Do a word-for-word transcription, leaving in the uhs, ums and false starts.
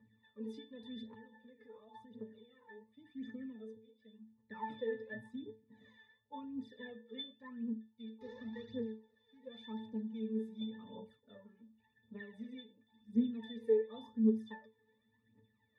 und zieht natürlich alle Blicke auf sich, weil er ein viel, viel schöneres Mädchen darstellt als sie und äh, bringt dann die, das komplette Führerschaft dann gegen sie auf, ähm, weil sie sie natürlich sehr ausgenutzt hat.